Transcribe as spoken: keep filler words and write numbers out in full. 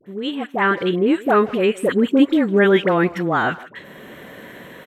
We have found a new phone case that we think you're really going to love.